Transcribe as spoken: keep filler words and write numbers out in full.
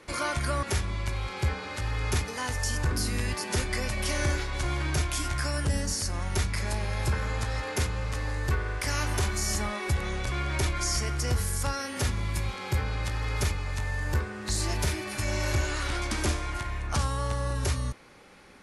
L'attitude de quelqu'un qui connaît son cœur. Quarante ans, c'était fun.